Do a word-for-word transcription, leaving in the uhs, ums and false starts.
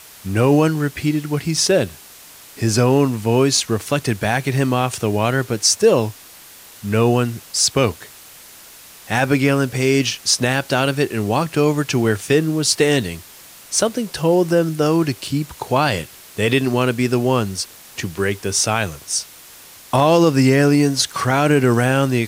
No one repeated what he said. His own voice reflected back at him off the water, but still, no one spoke. Abigail and Paige snapped out of it and walked over to where Finn was standing. Something told them, though, to keep quiet. They didn't want to be the ones to break the silence. All of the aliens crowded around the